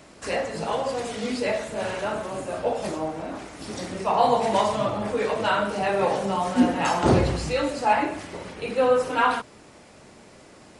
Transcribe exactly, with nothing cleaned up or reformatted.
Dus alles wat je nu zegt, uh, dat wordt uh, opgenomen. Het is wel handig om, als we, om een goede opname te hebben, om dan uh, nou, al een beetje stil te zijn. Ik wil het vanavond